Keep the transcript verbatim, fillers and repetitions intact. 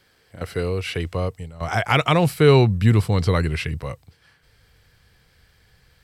I feel shape up. You know, I I don't feel beautiful until I get a shape up.